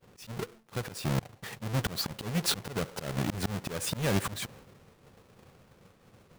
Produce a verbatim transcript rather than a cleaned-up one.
très facilement. Les boutons cinq à huit sont adaptables. Ils ont été assignés à des fonctions